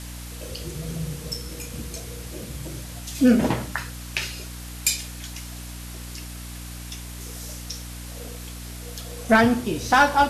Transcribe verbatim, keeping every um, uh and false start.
Mm. Crunchy. Shout out